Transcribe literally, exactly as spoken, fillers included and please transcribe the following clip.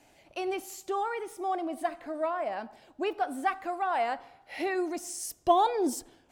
In this story this morning with Zechariah, we've got Zechariah who responds